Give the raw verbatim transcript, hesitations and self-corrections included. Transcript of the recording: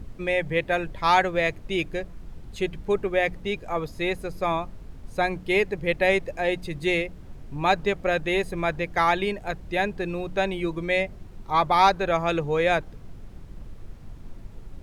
मे भेटल ठाढ़ व्यक्तिक छिटपुट व्यक्तिक अवशेषसँ सङ्केत भेटैत अछि जे मध्य प्रदेश मध्यकालीन अत्यन्त नूतन युगमे आबाद रहल होयत।